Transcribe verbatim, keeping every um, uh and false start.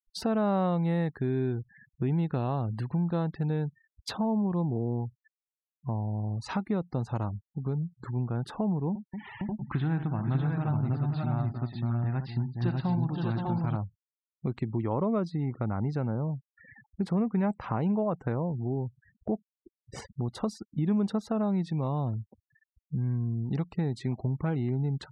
첫사랑의 그 의미가 누군가한테는 처음으로 뭐 어, 사귀었던 사람 혹은 누군가는 처음으로 그전에도 만나던 사람 만났었지만 있었지만 내가 진짜 처음으로 좋아했던 사람 이렇게 뭐 여러 가지가 나뉘잖아요. 근데 저는 그냥 다인 것 같아요. 뭐 꼭 뭐 첫 이름은 첫사랑이지만 음, 이렇게 지금 공팔이일 님